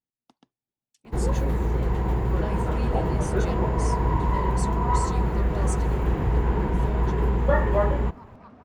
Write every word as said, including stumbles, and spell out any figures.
It's true. Life really is generous to those who pursue their destiny.